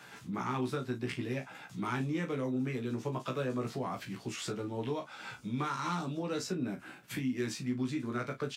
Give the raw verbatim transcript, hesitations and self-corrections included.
مع وزارة الداخلية، مع النيابة العمومية لأنه فما قضايا مرفوعة في خصوص هذا الموضوع، مع مراسلنا في سيدي بوزيد. ونعتقد